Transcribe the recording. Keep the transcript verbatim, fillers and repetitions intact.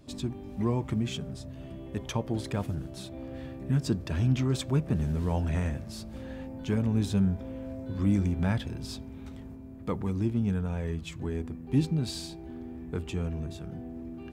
to royal commissions. It topples governments. You know, it's a dangerous weapon in the wrong hands. Journalism really matters, but we're living in an age where the business of journalism